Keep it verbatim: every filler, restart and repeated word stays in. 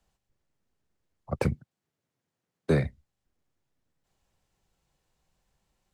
같은. 네.